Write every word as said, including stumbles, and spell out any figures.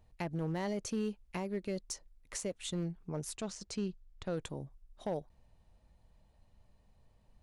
abnormality, aggregate, exception, monstrosity, total, whole.